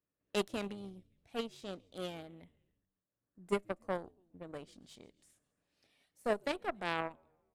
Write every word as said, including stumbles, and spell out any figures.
it can be patient in difficult relationships. So think about